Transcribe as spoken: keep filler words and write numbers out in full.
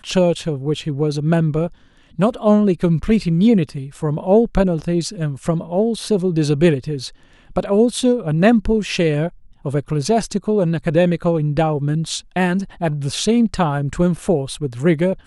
church of which he was a member, not only complete immunity from all penalties and from all civil disabilities, but also an ample share of ecclesiastical and academical endowments, and at the same time to enforce with rigor